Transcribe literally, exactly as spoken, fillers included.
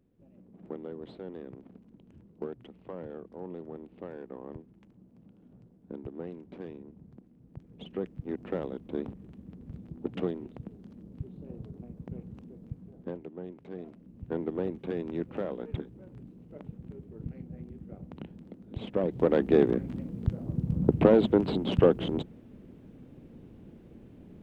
when they were sent in were to fire only when fired on and to maintain strict neutrality between and to maintain and to maintain neutrality. Strike what I gave you. The President's instructions